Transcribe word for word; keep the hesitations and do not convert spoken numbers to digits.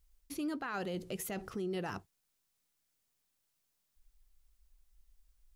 anything about it except clean it up.